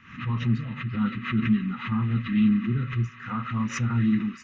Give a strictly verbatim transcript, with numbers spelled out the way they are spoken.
Forschungsaufenthalte führten in Harvard, Wien, Budapest, Krakau, Sarajevo,